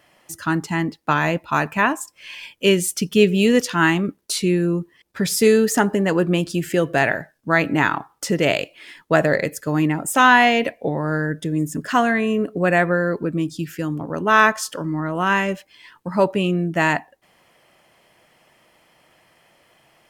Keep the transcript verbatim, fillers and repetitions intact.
content by podcast is to give you the time to pursue something that would make you feel better right now, today, whether it's going outside or doing some coloring, whatever would make you feel more relaxed or more alive. We're hoping that